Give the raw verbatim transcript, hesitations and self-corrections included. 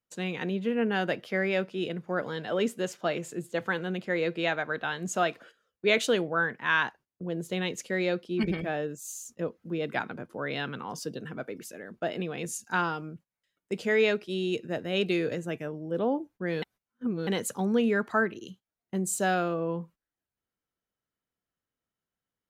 I need you to know that karaoke in Portland, at least this place, is different than the karaoke I've ever done. So like we actually weren't at Wednesday night's karaoke mm-hmm. because it, we had gotten up at four a.m. and also didn't have a babysitter. But anyways, um, the karaoke that they do is like a little room and it's only your party. And so